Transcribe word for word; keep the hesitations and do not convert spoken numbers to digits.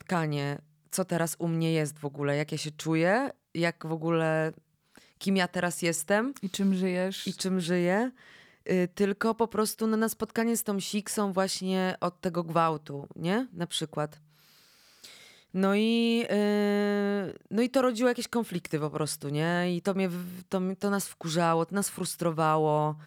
spotkanie, co teraz u mnie jest w ogóle, jak ja się czuję, jak w ogóle, kim ja teraz jestem. I czym żyjesz. I czym żyję. Yy, tylko po prostu no, na spotkanie z tą Siksą właśnie od tego gwałtu, nie? Na przykład. No i, yy, no i to rodziło jakieś konflikty po prostu, nie? I to mnie, to, to nas wkurzało, to nas frustrowało.